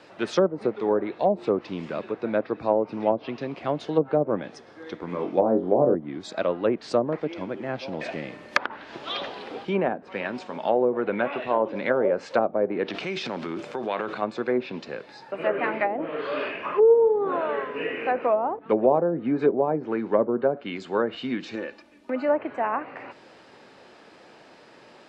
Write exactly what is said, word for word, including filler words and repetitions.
The Service Authority also teamed up with the Metropolitan Washington Council of Governments to promote wise water use at a late summer Potomac Nationals game. Peanuts fans from all over the metropolitan area stopped by the educational booth for water conservation tips. Does that sound good? Cool. So cool. The Water Use It Wisely rubber duckies were a huge hit. Would you like a duck?